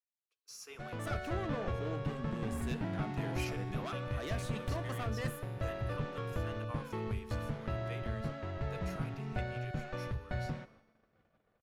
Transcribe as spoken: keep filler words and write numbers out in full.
さあ、今日の方言ニュース担当するのは林京子さんです。